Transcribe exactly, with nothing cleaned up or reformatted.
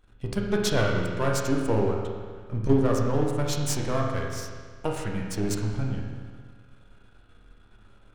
He took the chair which Bryce drew forward and pulled out an old-fashioned cigar case, offering it to his companion.